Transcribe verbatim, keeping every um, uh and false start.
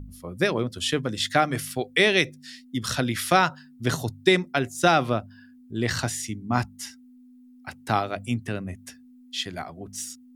מפואר, רואים אותו יושב בלשכה המפוארת, עם חליפה, וחותם על צו לחסימת אתר האינטרנט של הערוץ.